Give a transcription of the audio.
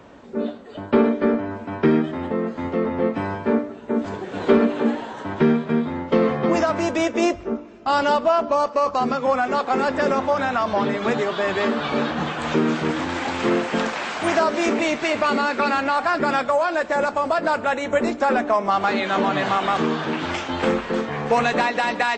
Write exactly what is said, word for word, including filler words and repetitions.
With a beep beep beep and a bop bop bop, I'm gonna knock on a telephone and I'm on it with you, baby. With a beep beep beep, I'm gonna knock, I'm gonna go on the telephone, but not bloody British Telecom, mama, in the morning, mama. Gonna dial, dial, dial.